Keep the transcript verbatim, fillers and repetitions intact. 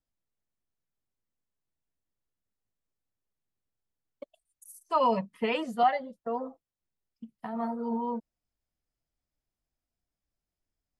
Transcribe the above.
Sou três horas de show. Tá maluco?